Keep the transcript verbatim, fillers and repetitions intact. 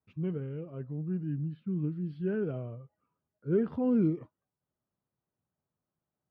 Schneider a conduit des missions officielles à l'étranger.